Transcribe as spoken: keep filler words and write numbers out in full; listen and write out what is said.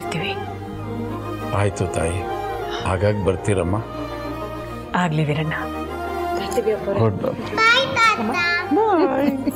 ಆಯ್ತು ತಾಯಿ, ಹಾಗಾಗಿ ಬರ್ತೀರಮ್ಮ. ಆಗ್ಲಿ ವೀರಣ್ಣ.